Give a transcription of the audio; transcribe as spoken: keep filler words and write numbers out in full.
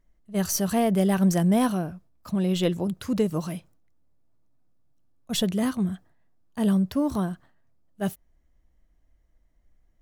verserait des larmes amères quand les gels vont tout dévorer. Au chaud de larmes, alentour, va